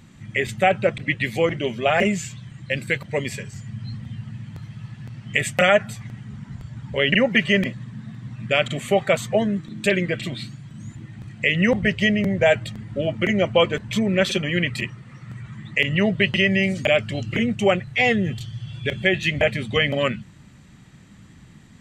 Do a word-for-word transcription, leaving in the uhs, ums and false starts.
a start that will be devoid of lies and fake promises. A start or a new beginning that will focus on telling the truth. A new beginning that will bring about a true national unity. A new beginning that will bring to an end the purging that is going on.